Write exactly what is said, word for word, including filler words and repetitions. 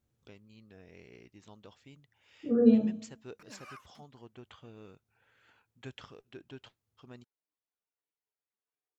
dopamine et des endorphines, mais Oui. même ça peut, ça peut prendre d'autres, d'autres, de- d'autres